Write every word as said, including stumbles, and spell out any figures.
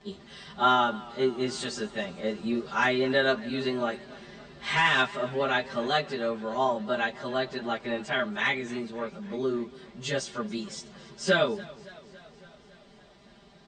Um, it, it's just a thing. It, you, I ended up using like half of what I collected overall, but I collected like an entire magazine's worth of blue just for Beast. So